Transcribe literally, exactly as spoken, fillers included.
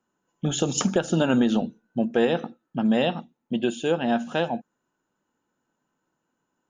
Nous sommes six personnes à la maison: mon père, ma mère, mes deux sœurs et un frère en